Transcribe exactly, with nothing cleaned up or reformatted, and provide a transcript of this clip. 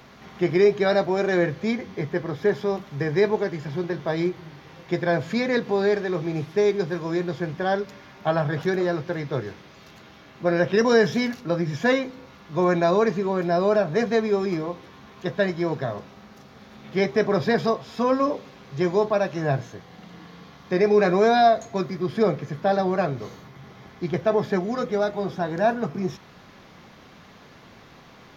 que creen que van a poder revertir este proceso de democratización del país, que transfiere el poder de los ministerios del gobierno central a las regiones y a los territorios. Bueno, les queremos decir, los dieciséis gobernadores y gobernadoras desde Biobío, que están equivocados, que este proceso solo llegó para quedarse. Tenemos una nueva constitución que se está elaborando y que estamos seguros que va a consagrar los principios